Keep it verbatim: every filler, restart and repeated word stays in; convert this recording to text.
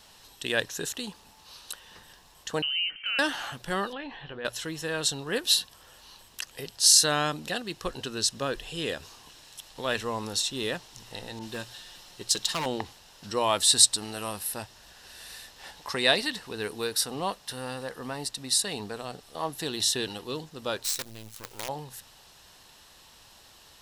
D eight fifty. twenty apparently at about three thousand revs. It's um, going to be put into this boat here later on this year, and uh, it's a tunnel drive system that I've uh, created. Whether it works or not, uh, that remains to be seen, but I, I'm fairly certain it will. The boat's seventeen foot long.